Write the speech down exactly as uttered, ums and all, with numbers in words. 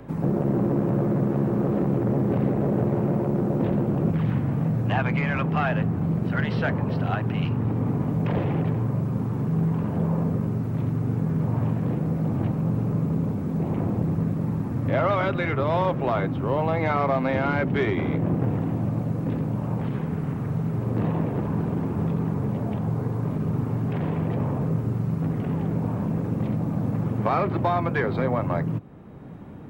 Navigator to pilot, thirty seconds to I P. Arrowhead leader to all flights, rolling out on the I P. Pilot to Bombardier, say when, Mike.